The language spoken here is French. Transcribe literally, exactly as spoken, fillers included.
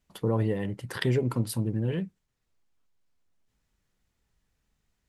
Ou alors il y a- elle était très jeune quand ils sont déménagés.